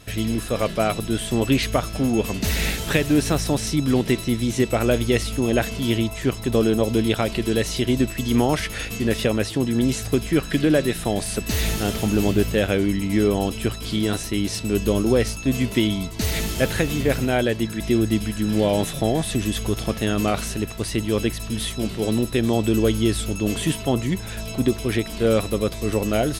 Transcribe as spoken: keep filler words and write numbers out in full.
Il nous fera part de son riche parcours. Près de cinq cents cibles ont été visées par l'aviation et l'artillerie turque dans le nord de l'Irak et de la Syrie depuis dimanche. Une affirmation du ministre turc de la Défense. Un tremblement de terre a eu lieu en Turquie, un séisme dans l'ouest du pays. La trêve hivernale a débuté au début du mois en France. Jusqu'au trente et un mars, les procédures d'expulsion pour non-paiement de loyer sont donc suspendues. Coup de projecteur dans votre journal